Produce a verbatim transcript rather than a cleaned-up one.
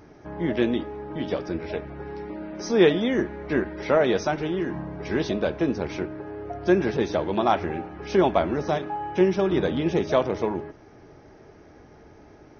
预侦率预较增值税。四月一日至十二月三十一日执行的政策是，增值税小规模纳税人适用百分之三征收率的应税销售收入